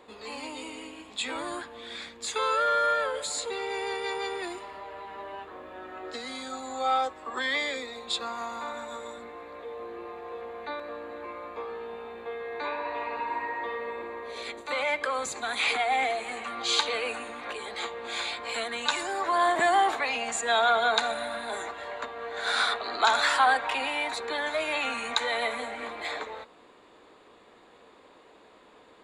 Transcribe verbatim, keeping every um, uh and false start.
Need you to see that you are the reason. There goes my hand shaking, and you are the reason. My heart keeps bleeding.